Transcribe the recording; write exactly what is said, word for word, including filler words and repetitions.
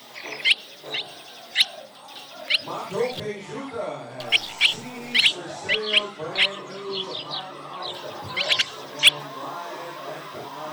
Montope Juca has C Ds for sale, brand new, hot off the press, and live at the